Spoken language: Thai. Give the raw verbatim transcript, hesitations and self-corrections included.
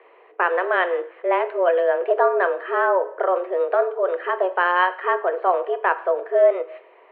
ปาล์มน้ำมันและถั่วเหลืองที่ต้องนำเข้ารวมถึงต้นทุนค่าไฟฟ้าค่าขนส่งที่ปรับสูงขึ้น